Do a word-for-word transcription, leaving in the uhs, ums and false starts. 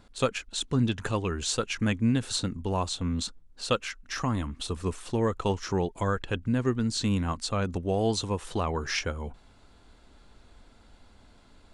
Such splendid colors, such magnificent blossoms, such triumphs of the floricultural art had never been seen outside the walls of a flower show.